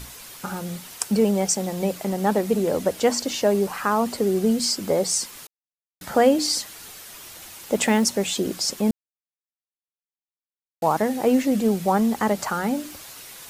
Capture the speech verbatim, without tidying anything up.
um, doing this in, a, in another video, but just to show you how to release this, place the transfer sheets in water. I usually do one at a time,